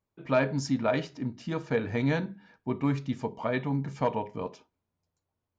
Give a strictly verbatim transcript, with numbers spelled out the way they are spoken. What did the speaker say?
bleiben sie leicht im Tierfell hängen, wodurch die Verbreitung gefördert wird.